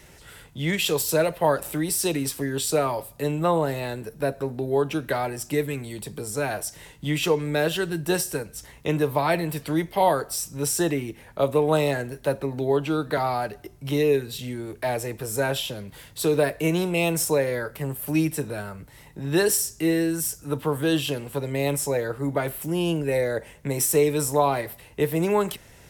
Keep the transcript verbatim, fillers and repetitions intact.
You shall set apart three cities for yourself in the land that the Lord your God is giving you to possess. You shall measure the distance and divide into three parts the city of the land that the Lord your God gives you as a possession, so that any manslayer can flee to them. This is the provision for the manslayer who by fleeing there may save his life. If anyone